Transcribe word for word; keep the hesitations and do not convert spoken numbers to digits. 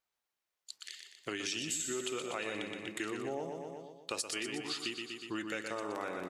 Regie führte Ian Gilmore, das Drehbuch schrieb Rebecca Ryan.